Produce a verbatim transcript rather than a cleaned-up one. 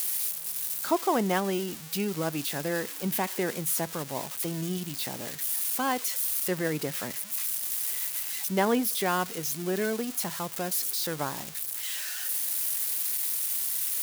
Coco and Nellie do love each other. In fact, they're inseparable. They need each other, but they're very different. Nellie's job is literally to help us survive.